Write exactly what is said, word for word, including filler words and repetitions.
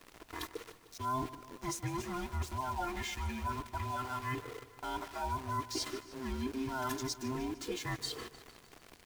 So, this means really there's no longer showing on the twenty-one hundred um, how it works. Really, we are just doing t-shirts.